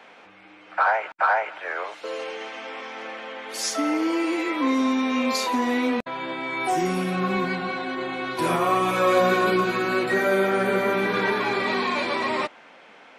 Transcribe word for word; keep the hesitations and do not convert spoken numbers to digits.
I, I do. See me changing darker.